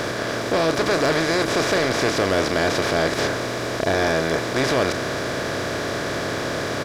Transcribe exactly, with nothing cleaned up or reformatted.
Well, it depends. I mean, it's the same system as Mass Effect, and these ones